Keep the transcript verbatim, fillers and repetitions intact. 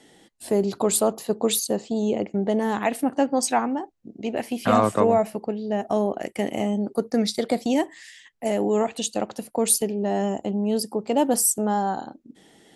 في الكورسات، في كورس في جنبنا، عارف مكتبة مصر العامة بيبقى فيه فيها اه طبعا. فروع في كل اه كان- كنت مشتركة فيها. آه، ورحت اشتركت في كورس ال- الميوزك وكده، بس ما